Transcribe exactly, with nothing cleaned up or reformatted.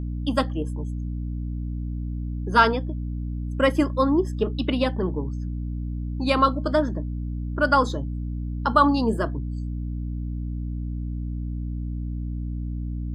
из окрестностей. «Заняты?» – спросил он низким и приятным голосом. «Я могу подождать. Продолжайте. Обо мне не забудьте».